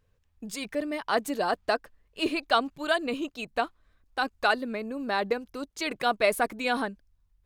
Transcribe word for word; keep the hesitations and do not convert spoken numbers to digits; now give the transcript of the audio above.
ਜੇਕਰ ਮੈਂ ਅੱਜ ਰਾਤ ਤੱਕ ਇਹ ਕੰਮ ਪੂਰਾ ਨਹੀਂ ਕੀਤਾ ਤਾਂ ਕੱਲ੍ਹ ਮੈਨੂੰ ਮੈਡਮ ਤੋਂ ਝਿੜਕਾਂ ਪੈ ਸਕਦੀਆਂ ਹਨ।